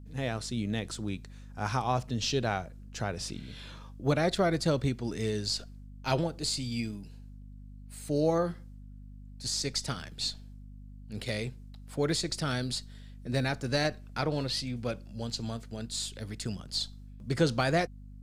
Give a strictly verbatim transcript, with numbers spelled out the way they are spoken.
hey, I'll see you next week. Uh, how often should I try to see you? What I try to tell people is I want to see you four to six times. Okay? Four to six times. And then after that, I don't want to see you but once a month, once every two months. Because by that